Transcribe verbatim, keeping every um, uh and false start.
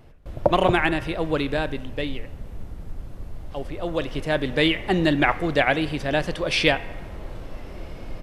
مر معنا في أول باب البيع أو في أول كتاب البيع أن المعقود عليه ثلاثة أشياء: